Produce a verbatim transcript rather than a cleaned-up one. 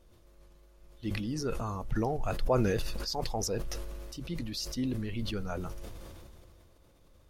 L'église a un plan à trois nefs sans transept, typique du style méridional.